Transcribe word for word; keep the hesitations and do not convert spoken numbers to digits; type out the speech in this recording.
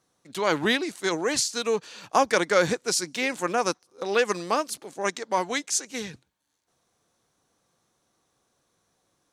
do I really feel rested, or I've got to go hit this again for another eleven months before I get my weeks again?